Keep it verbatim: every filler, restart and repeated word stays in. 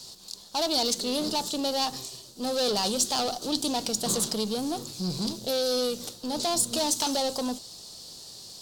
Ahora bien, al escribir la primera novela y esta última que estás escribiendo, uh-huh. eh, ¿notas que has cambiado como